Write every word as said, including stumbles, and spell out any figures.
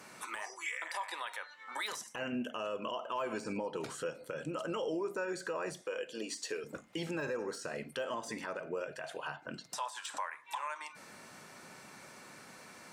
Man, oh, yeah. I'm talking like a real... And um, I, I was a model for, for not, not all of those guys, but at least two of them. Even though they're all the same. Don't ask me how that worked, that's what happened. Sausage party, you know what I mean?